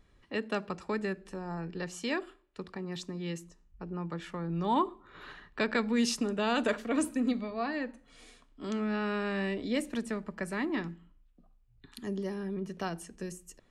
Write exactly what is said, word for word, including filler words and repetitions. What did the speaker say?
Это подходит для всех. Тут, конечно, есть одно большое «но», как обычно, да, так просто не бывает. Есть противопоказания для медитации. То есть